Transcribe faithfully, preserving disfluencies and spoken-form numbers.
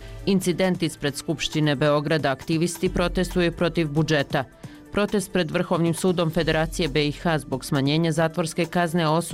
Incident ispred Skupštine Beograda, aktivisti protestuju protiv budžeta. Protest pred Vrhovnim sudom Federacije B i H zbog smanjenja zatvorske kazne osuđen